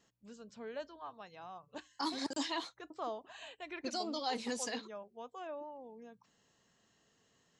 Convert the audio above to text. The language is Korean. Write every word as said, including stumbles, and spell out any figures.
무슨 전래동화 마냥. 아, 맞아요. 그쵸? 그냥 그렇게 그 정도가 아니었어요? 넘겼었거든요. 맞아요. 그냥